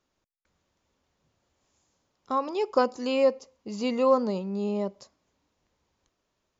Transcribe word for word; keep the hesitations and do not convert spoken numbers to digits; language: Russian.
а мне котлет зеленый нет